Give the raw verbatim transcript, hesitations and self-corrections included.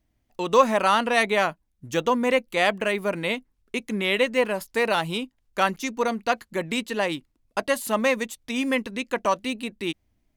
ਉਦੋਂ ਹੈਰਾਨ ਰਹਿ ਗਿਆ ਜਦੋਂ ਮੇਰੇ ਕੈਬ ਡਰਾਈਵਰ ਨੇ ਇੱਕ ਨੇੜੇ ਦੇ ਰਸਤੇ ਰਾਹੀਂ ਕਾਂਚੀਪੁਰਮ ਤੱਕ ਗੱਡੀ ਚਲਾਈ ਅਤੇ ਸਮੇਂ ਵਿੱਚ ਤੀਹ ਮਿੰਟ ਦੀ ਕਟੌਤੀ ਕੀਤੀ।